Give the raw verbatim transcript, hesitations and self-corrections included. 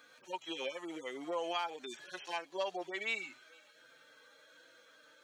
Tokyo, everywhere. We're worldwide with this. Just like global, baby.